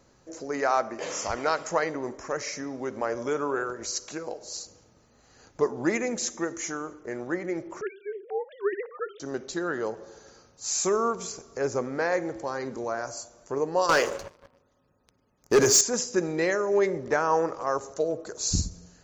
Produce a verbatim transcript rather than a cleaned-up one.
painfully obvious. I'm not trying to impress you with my literary skills. But reading Scripture and reading Christian material serves as a magnifying glass for the mind. It assists in narrowing down our focus